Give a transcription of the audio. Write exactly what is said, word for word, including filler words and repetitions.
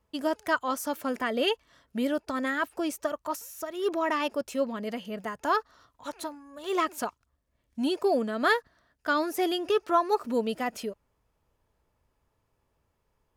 विगतका असफलताले मेरो तनावको स्तर कसरी बढाएको थियो भनेर हेर्दा त अचम्मै लाग्छ। निको हुनमा काउन्सेलिङकै प्रमुख भूमिका थियो।